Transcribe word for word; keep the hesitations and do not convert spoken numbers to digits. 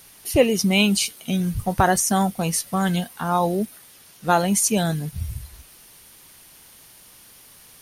Infelizmente, em comparação com a Espanha, há o valenciano.